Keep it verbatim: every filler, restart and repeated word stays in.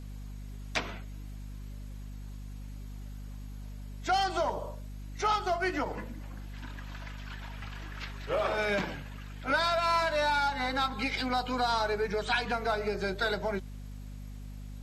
张总，张总杯酒。哎，来来来，那么给我拉出来，杯酒啥一张卡一个在telefoon。